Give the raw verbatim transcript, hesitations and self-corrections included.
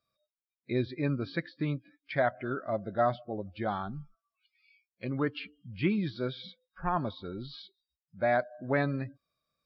is in the sixteenth chapter of the Gospel of John, in which Jesus promises that when